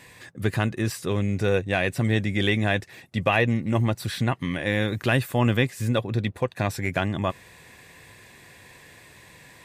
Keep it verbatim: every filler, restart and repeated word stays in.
bekannt ist. Und äh, ja, jetzt haben wir die Gelegenheit, die beiden nochmal zu schnappen. Äh, gleich vorneweg, sie sind auch unter die Podcaster gegangen, aber